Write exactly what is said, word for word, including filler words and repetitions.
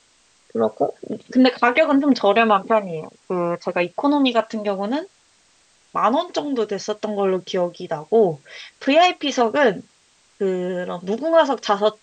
그렇고, 근데 가격은 좀 저렴한 편이에요. 그, 제가 이코노미 같은 경우는 만 원 정도 됐었던 걸로 기억이 나고, 브이아이피석은 그런 무궁화석 좌석